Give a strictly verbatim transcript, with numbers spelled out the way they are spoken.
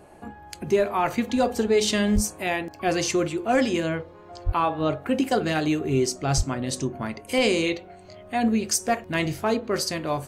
There are fifty observations, and as I showed you earlier, our critical value is plus minus two point eight, and we expect ninety-five percent of